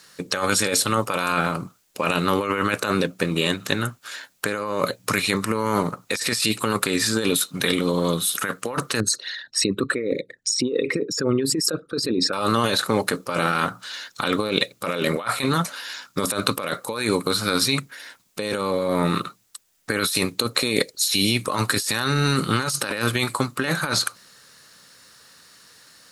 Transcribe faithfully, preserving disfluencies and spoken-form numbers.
Tengo que hacer eso, ¿no? Para, para no volverme tan dependiente, ¿no? Pero, por ejemplo, es que sí, con lo que dices de los, de los reportes, siento que sí, es que según yo sí está especializado, ¿no? Es como que para algo de le- para lenguaje, ¿no? No tanto para código, cosas así. Pero, pero siento que sí, aunque sean unas tareas bien complejas,